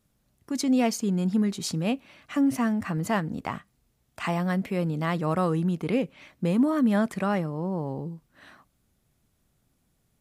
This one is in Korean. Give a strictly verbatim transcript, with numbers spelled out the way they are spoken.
꾸준히 할 수 있는 힘을 주심에 항상 감사합니다. 다양한 표현이나 여러 의미들을 메모하며 들어요.